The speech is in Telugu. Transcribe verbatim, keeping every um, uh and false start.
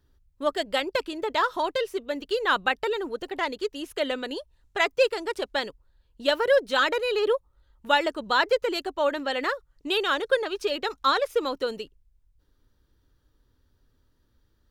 ఒక గంట కిందట హోటల్ సిబ్బందికి నా బట్టలను ఉతకటానికి తీసుకెళ్లమని ప్రత్యేకంగా చెప్పాను, ఎవరూ జాడనే లేరు! వాళ్లకు బాధ్యత లేకపోవడం వలన నేను అనుకున్నవి చేయటం ఆలస్యమవుతోంది.